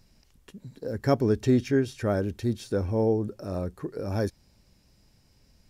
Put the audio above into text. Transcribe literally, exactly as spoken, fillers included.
a couple of teachers try to teach the whole uh, high